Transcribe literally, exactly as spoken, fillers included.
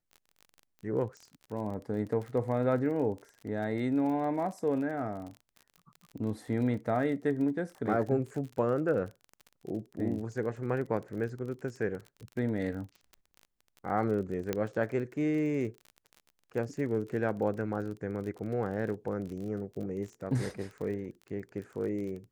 DreamWorks. Pronto, então eu tô falando da DreamWorks. E aí não amassou, né? a- nos filmes e tal, e teve muitas Mas o críticas. Kung Fu Panda, o, o- Sim, você gosta mais de qual? Primeiro, segundo ou terceiro? o primeiro. Ah, meu Deus, eu gosto daquele que, que é o segundo, que ele aborda mais o tema de como era o Pandinha no começo e tal, como é que ele foi, que, que ele foi